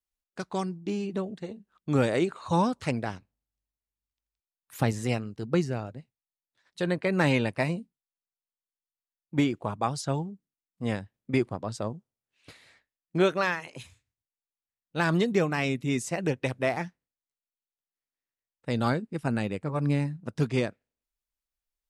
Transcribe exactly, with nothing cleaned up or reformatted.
Các con đi đâu cũng thế, người ấy khó thành đạt, phải rèn từ bây giờ đấy. Cho nên cái này là cái bị quả báo xấu nha, bị quả báo xấu. Ngược lại, làm những điều này thì sẽ được đẹp đẽ. Thầy nói cái phần này để các con nghe và thực hiện.